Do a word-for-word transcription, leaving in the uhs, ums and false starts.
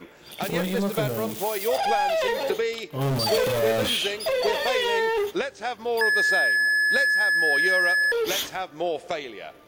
And yet, Mister Van Rompuy, your plan seems to be, oh we're, we're losing, we're failing, let's have more of the same. Let's have more Europe, let's have more failure.